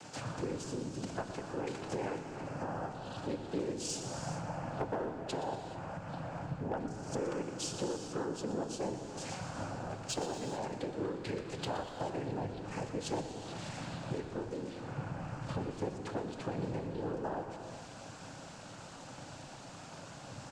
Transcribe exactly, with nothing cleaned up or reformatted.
twenty twenty